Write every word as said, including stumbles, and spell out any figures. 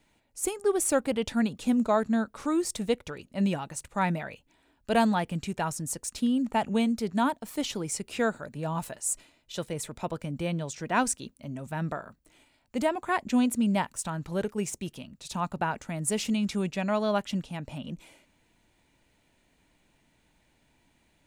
Saint Louis Circuit Attorney Kim Gardner cruised to victory in the August primary. But unlike in two thousand sixteen, that win did not officially secure her the office. She'll face Republican Daniel Zdrowdowski in November. The Democrat joins me next on Politically Speaking to talk about transitioning to a general election campaign